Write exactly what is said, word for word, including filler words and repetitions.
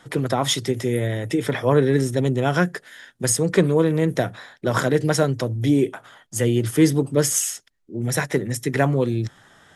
ممكن ما تعرفش ت- ت- تقفل حوار الريلز ده من دماغك. بس ممكن نقول ان انت لو خليت مثلا تطبيق زي الفيسبوك بس، ومسحت الانستجرام